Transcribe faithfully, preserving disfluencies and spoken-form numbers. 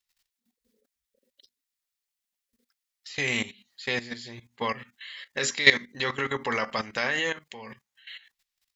Sí, sí, sí, sí. Por, es que yo creo que por la pantalla, por,